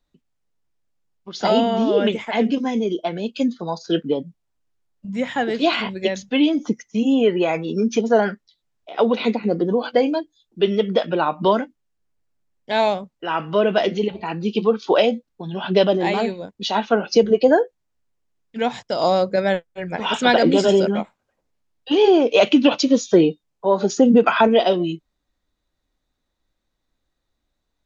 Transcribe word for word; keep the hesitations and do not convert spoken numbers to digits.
بورسعيد دي اه، دي من حبيبتي. اجمل الاماكن في مصر بجد. دي حبيبتي وفيها بجد. اكسبيرينس كتير، يعني ان انت مثلا اول حاجه احنا بنروح دايما بنبدا بالعباره. اه. العباره بقى دي اللي بتعديكي بور فؤاد، ونروح جبل الملح. ايوه. مش عارفه رحتي قبل كده؟ رحت اه جبل الملح، بس تحفه ما بقى عجبنيش جبل الملح. الصراحه. ليه؟ اكيد رحتي في الصيف، هو في الصيف بيبقى حر قوي.